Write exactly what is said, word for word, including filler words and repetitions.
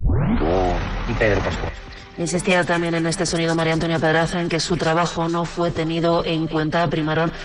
y Pedro Pascual. Insistía también en este sonido María Antonia Pedraza en que su trabajo no fue tenido en cuenta. Primaron